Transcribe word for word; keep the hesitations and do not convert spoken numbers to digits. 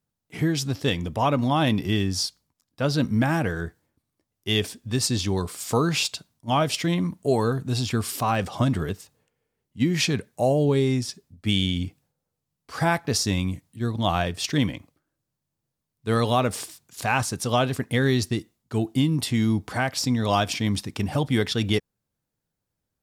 here's the thing. The bottom line is, doesn't matter if this is your first live stream or this is your five hundredth, you should always be practicing your live streaming. There are a lot of facets, a lot of different areas that go into practicing your live streams that can help you actually get